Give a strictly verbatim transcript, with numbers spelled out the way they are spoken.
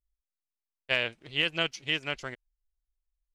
Okay, he has no he has no trigger.